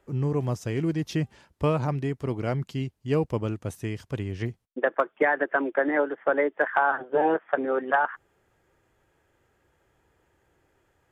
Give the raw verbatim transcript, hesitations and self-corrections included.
نورو مسایلو دي چې په همدې پروګرام کې یو په بل پسې خپرېږي. د پکتیا د تمکنۍ ولسوالۍ څخه زه سمیع الله